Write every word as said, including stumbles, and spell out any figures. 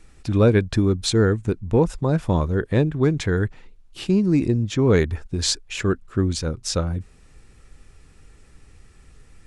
delighted to observe that both my father and Winter keenly enjoyed this short cruise outside.